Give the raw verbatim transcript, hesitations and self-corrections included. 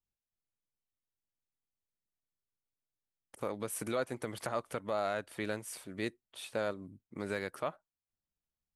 طب بس دلوقتي انت مرتاح اكتر بقى قاعد فريلانس في البيت تشتغل بمزاجك، صح؟